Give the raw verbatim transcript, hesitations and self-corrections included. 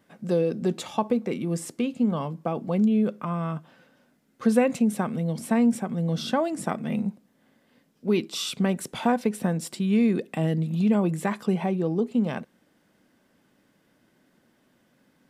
the, the topic that you were speaking of, but when you are presenting something or saying something or showing something which makes perfect sense to you and you know exactly how you're looking at it,